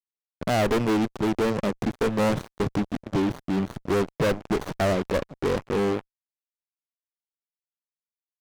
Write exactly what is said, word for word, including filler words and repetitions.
I don't really play them. I prefer more strategic-based games. Well, that's how I got the whole